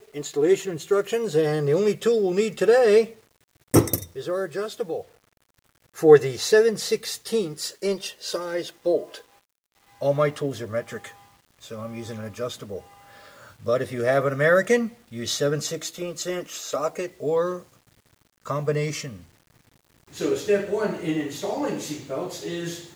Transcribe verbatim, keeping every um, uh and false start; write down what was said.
installation instructions, and the only tool we'll need today is our adjustable for the seven sixteenths inch size bolt. All my tools are metric, so I'm using an adjustable. But if you have an American, use seven sixteenths inch socket or combination. So step one in installing seatbelts is